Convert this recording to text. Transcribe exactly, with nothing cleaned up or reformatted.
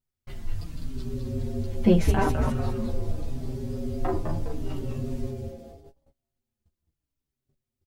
Face up.